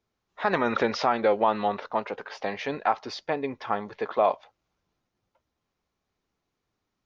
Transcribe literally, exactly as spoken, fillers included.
Hannemann then signed a one-month contract extension after spending time with the club.